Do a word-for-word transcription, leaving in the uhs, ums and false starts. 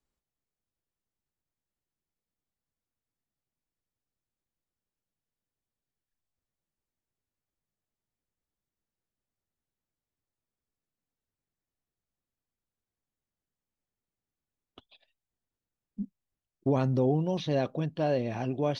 Cuando uno se da cuenta de algo